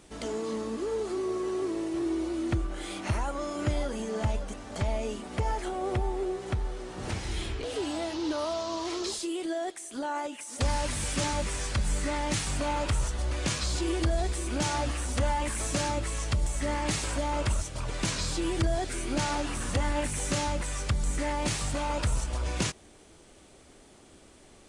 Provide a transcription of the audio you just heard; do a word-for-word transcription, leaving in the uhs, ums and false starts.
Like sex, sex, sex, sex. She looks like sex, sex, sex, sex. She looks like sex, sex, sex, sex.